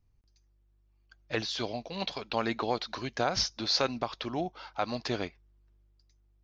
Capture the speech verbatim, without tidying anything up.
Elle se rencontre dans les grottes Grutas de San Bartolo à Monterrey.